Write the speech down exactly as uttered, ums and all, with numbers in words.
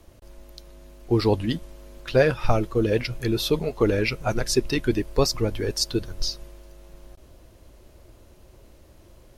Aujourd'hui, Clare Hall College est le second collège à n'accepter que des Postgraduate Students.